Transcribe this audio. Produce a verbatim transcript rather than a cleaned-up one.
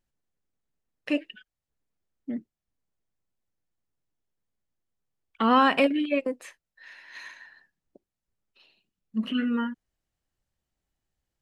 Peki. Hı. Aa, evet. Mükemmel.